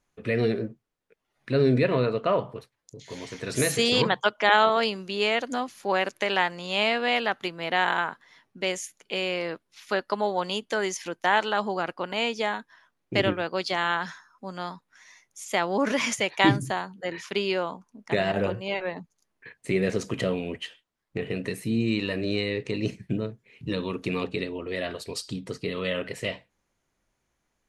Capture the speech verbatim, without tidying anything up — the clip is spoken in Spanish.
pleno, pleno invierno te ha tocado, pues, como hace tres meses, Sí, me ha ¿no? tocado invierno, fuerte la nieve. La primera vez eh, fue como bonito disfrutarla, jugar con ella, pero Ujú. luego ya uno se aburre, se cansa del frío, caminar con Claro, nieve. sí, de eso he escuchado mucho. La gente, sí, la nieve, qué lindo. Y luego que no quiere volver a los mosquitos, quiere volver a lo que sea.